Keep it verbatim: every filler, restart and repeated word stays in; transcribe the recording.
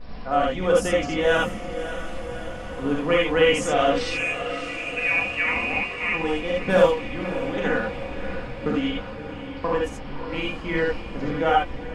uh, U S A T F, the great race, uh, in Bellevue, you're the winner for the permits meet here. We've got